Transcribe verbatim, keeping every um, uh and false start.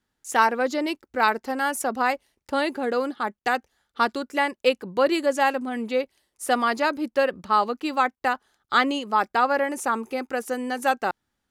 सार्वजनीक प्रार्थना सभाय थंय घडोवन हाडटात हातूंतल्यान एक बरी गजाल म्हणजे समाजा भितर भावकी वाडटा आनी वातावरण सामकें प्रसन्न जाता